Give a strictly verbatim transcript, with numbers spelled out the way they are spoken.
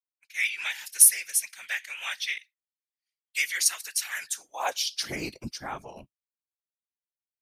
Okay, you might have to save this and come back and watch it. Give yourself the time to watch, trade, and travel.